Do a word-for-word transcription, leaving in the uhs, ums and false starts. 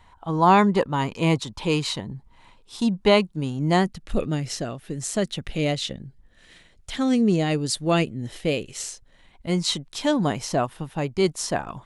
Alarmed at my agitation, he begged me not to put myself in such a passion, telling me I was white in the face, and should kill myself if I did so.